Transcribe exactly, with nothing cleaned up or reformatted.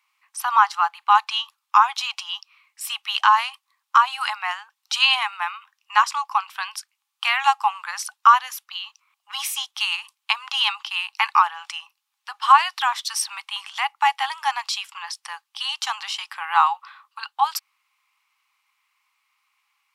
Samajwadi Party, R J D, C P I, I U M L, J A M M, National Conference, Kerala Congress, R S P, V C K, M D M K and R L D. The Bharat Rashtra Samiti, led by Telangana Chief Minister K. Chandrasekhar Rao, will also